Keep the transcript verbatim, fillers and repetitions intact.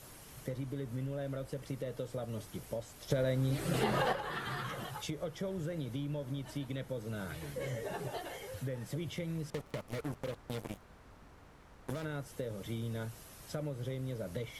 kteří byli v minulém roce při této slavnosti postřeleni či očouzeni dýmovnicí k nepoznání. Den cvičení se však neúprosně blíží. dvanáctého října, samozřejmě za dešť